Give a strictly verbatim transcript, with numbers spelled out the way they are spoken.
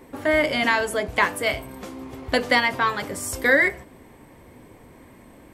outfit and I was like, that's it. But then I found like a skirt